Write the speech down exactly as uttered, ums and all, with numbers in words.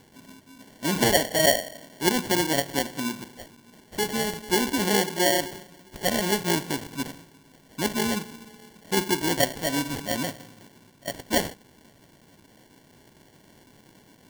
मुझे लगता है पूरी तरह से एक्सेप्ट नहीं करता, क्योंकि कोई है तरह नहीं हो सकती है, लेकिन किसी को अच्छा नहीं होता है ना, एक्सेप्ट